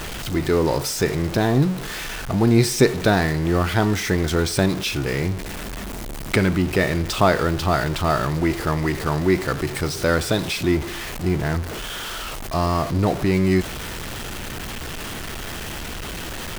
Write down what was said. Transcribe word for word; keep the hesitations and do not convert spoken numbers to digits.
We do a lot of sitting down, and when you sit down, your hamstrings are essentially going to be getting tighter and tighter and tighter and weaker and weaker and weaker, because they're essentially, you know, uh, not being used.